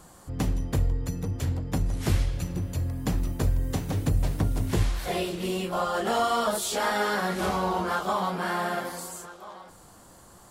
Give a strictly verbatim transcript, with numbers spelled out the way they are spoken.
خیلی بالا شأن و مقامت،